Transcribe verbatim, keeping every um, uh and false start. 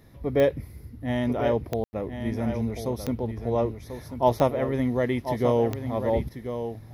a bit, and I will pull it out. These engines are so simple to pull out. Also have everything ready to go.